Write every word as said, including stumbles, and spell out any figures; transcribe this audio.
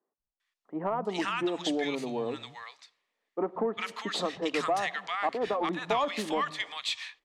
He had the most beautiful woman in the world. But of course, but of course you can't take her back. I bet that would be far too much.